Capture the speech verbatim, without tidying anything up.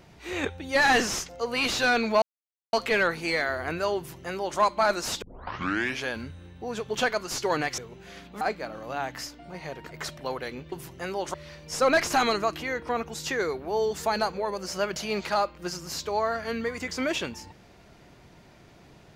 But yes, Alicia and Welkin are here, and they'll and they'll drop by the store. We'll we'll check out the store next. I gotta relax. My head exploding. And they'll. So next time on Valkyria Chronicles two, we'll find out more about the seventeen Cup, visit the store, and maybe take some missions.